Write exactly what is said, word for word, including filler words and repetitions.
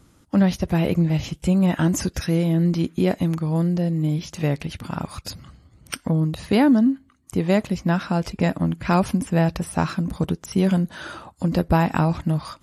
und euch dabei irgendwelche Dinge anzudrehen, die ihr im Grunde nicht wirklich braucht. Und Firmen, die wirklich nachhaltige und kaufenswerte Sachen produzieren und dabei auch noch